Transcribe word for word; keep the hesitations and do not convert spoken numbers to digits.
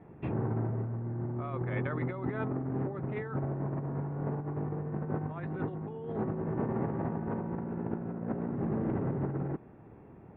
Okay, there we go again. Fourth gear. Nice little pull.